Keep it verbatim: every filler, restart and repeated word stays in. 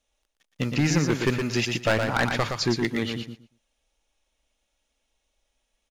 In diesem befinden sich die beiden einfach zugänglichen